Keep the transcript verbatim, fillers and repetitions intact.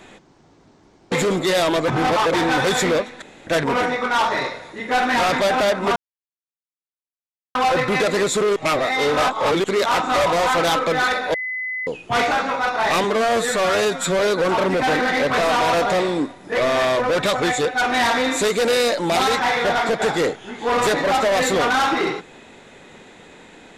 জনকে আমাদের বিপদকালীন হয়েছিল টাইট মিটিং, তারপর টাইট দুইটা থেকে শুরু আটটা বা সাড়ে আটটা, আমরা সাড়ে ছয় ঘন্টার মতন একটা ম্যারাথন বৈঠক হয়েছে। সেইখানে মালিক পক্ষ থেকে যে প্রস্তাব আসলো